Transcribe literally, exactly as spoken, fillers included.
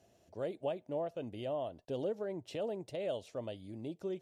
Great White North and beyond, delivering chilling tales from a uniquely